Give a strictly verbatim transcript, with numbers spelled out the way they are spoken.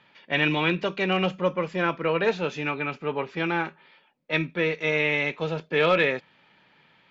En el momento que no nos proporciona progreso, sino que nos proporciona eh, cosas peores,